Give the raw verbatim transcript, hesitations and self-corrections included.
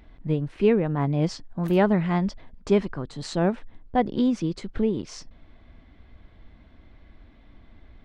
The inferior man is, on the other hand, difficult to serve, but easy to please.